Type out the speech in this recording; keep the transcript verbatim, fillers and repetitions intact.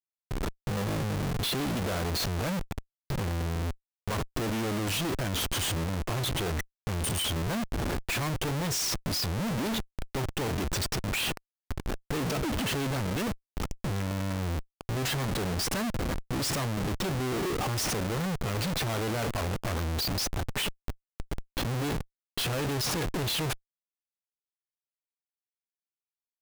şey idaresinden bakteriyoloji enstitüsünün pasteur enstitüsünden Chantemesse isimli bir doktor getirmiş ve tabii ki şeyden de bu Chantemesse'den İstanbul'daki bu hastalığın karşı çareler aranmasını istemiş. Şimdi şair Eşref